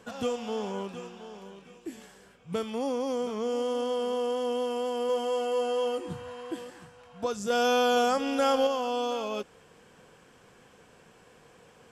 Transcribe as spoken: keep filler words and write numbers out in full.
بموت بموت بازم نموت